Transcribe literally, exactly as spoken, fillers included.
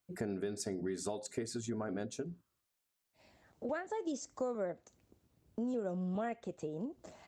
convincing results cases you might mention? Once I discovered neuromarketing,